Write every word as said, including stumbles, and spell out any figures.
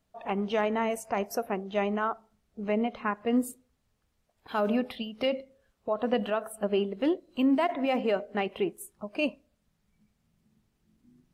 angina is, types of angina, when it happens, how do you treat it, what are the drugs available. In that we are here, nitrates. Okay.